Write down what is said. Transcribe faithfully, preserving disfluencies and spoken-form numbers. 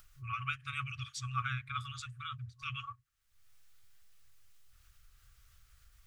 والعربيه الثانيه برضه حصل لها حاجه كده، خلاص الفرقه بتطلع بره.